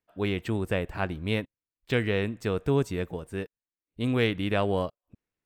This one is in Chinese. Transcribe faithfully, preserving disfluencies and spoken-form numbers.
我也住在他里面，这人就多结果子，因为离了我，